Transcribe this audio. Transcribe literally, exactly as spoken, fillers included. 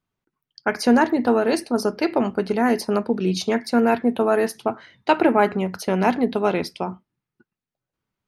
Акціонерні товариства за типом поділяються на публічні акціонерні товариства та приватні акціонерні товариства.